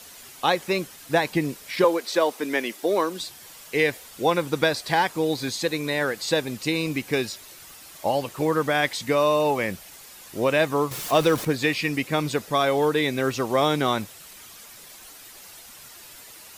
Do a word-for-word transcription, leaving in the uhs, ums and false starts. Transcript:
I think that can show itself in many forms. If one of the best tackles is sitting there at seventeen because all the quarterbacks go and whatever other position becomes a priority and there's a run on